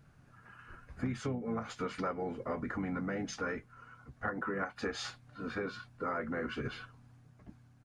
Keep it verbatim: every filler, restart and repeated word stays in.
Fecal elastase levels are becoming the mainstay of pancreatitis diagnosis.